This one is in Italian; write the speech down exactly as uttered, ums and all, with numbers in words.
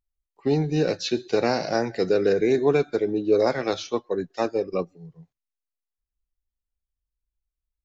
Quindi accetterà anche delle regole per migliorare la sua qualità del lavoro.